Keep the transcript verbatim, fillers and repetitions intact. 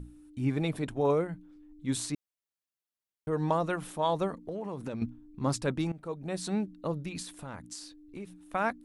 Even if it were, you see, her mother, father, all of them must have been cognizant of these facts. If fact